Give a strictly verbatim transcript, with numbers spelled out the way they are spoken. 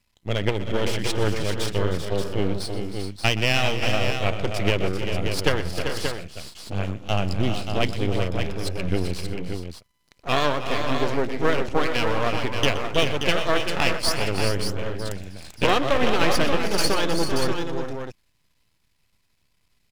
when I go to the grocery store, drugstore, and Whole Foods, I now uh, uh, put together uh, stereotypes on, on who's likely to wear makeup and who isn't. Oh, okay. Because we're, we're at a point now where a lot of people... Yeah, well, but there are types that are wearing the mask. Well, I'm very nice. I look at the sign on the board.